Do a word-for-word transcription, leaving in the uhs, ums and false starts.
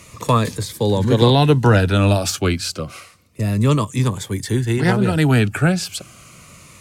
quite as full on. We've got, got a lot of bread and a lot of sweet stuff. Yeah, and you're not, you're not a sweet tooth either. We haven't got any weird crisps.